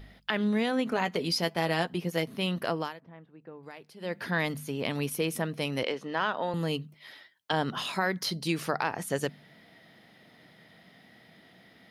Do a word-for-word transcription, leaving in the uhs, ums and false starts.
I'm really glad that you set that up, because I think a lot of times we go right to their currency and we say something that is not only um, hard to do for us as a